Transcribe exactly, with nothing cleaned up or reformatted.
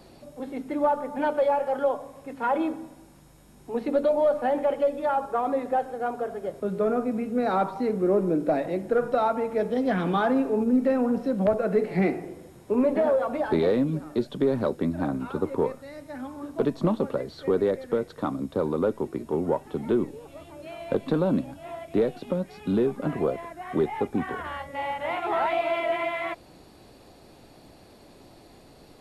उस स्त्री को आप इतना तैयार कर लो कि सारी मुसीबतों को सहन करके कि आप गांव में विकास का काम कर सके। उस दोनों के बीच में आपसी एक विरोध मिलता है। एक तरफ तो आप ये कहते हैं कि हमारी उम्मीदें उनसे बहुत अधिक हैं। उम्मीदें अभी The aim is to be a helping hand to the poor, but it's not a place where the experts come and tell the local people what to do. At Telonia, the experts live and work with the people.